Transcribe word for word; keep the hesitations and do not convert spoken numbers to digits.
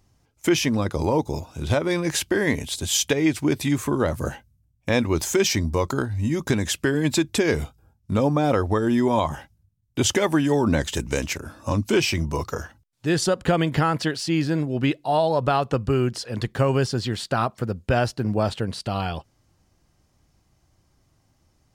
Fishing like a local is having an experience that stays with you forever. And with Fishing Booker, you can experience it too, no matter where you are. Discover your next adventure on Fishing Booker. This upcoming concert season will be all about the boots, and Tecovas is your stop for the best in Western style.